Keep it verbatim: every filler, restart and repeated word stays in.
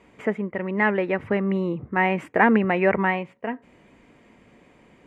Es interminable, ella fue mi maestra, mi mayor maestra.